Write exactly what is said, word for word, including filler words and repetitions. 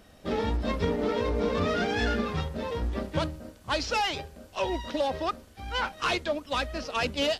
But I say, old Clawfoot, I don't like this idea